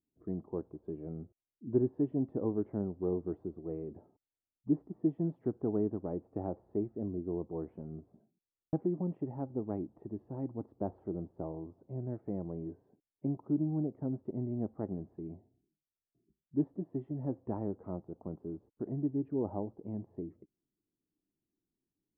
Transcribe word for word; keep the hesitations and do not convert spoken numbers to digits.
Supreme Court decision. The decision to overturn Roe versus Wade. This decision stripped away the rights to have safe and legal abortions. Everyone should have the right to decide what's best for themselves and their families, including when it comes to ending a pregnancy. This decision has dire consequences for individual health and safety.